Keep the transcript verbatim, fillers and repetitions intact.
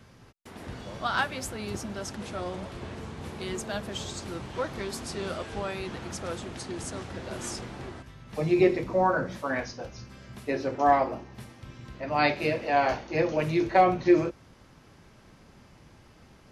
Well, obviously using dust control is beneficial to the workers to avoid exposure to silica dust. When you get to corners, for instance, is a problem. And like it, uh, it, when you come to